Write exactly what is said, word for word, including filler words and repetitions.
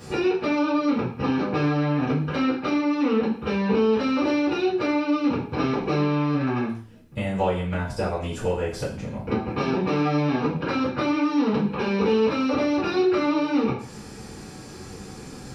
And volume maxed out on the E twelve A extended channel.